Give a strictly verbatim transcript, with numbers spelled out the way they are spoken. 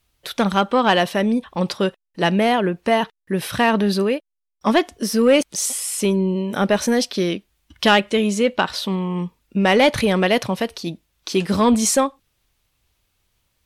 tout un rapport à la famille entre la mère, le père, le frère de Zoé. En fait, Zoé, c'est une, un personnage qui est caractérisé par son mal-être, et un mal-être en fait qui, qui est grandissant.